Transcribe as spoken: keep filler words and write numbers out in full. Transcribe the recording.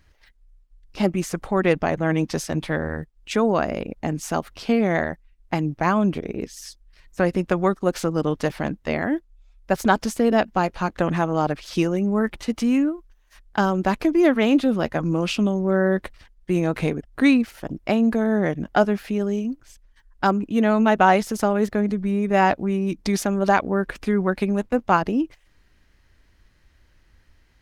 can be supported by learning to center joy and self-care and boundaries. So I think the work looks a little different there. That's not to say that B I P O C don't have a lot of healing work to do. Um, that can be a range of like emotional work, being okay with grief and anger and other feelings. Um, you know, my bias is always going to be that we do some of that work through working with the body.